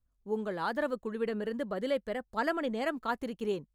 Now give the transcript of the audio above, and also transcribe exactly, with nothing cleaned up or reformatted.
உங்கள் ஆதரவுக் குழுவிடமிருந்து பதிலைப் பெற பல மணி நேரம் காத்திருக்கிறேன்.